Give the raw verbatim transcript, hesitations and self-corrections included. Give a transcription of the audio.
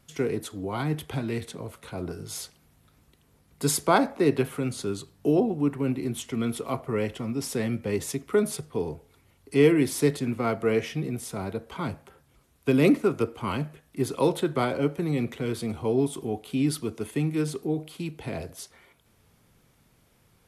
its wide palette of colors. Despite their differences, all woodwind instruments operate on the same basic principle. Air is set in vibration inside a pipe. The length of the pipe is altered by opening and closing holes or keys with the fingers or keypads.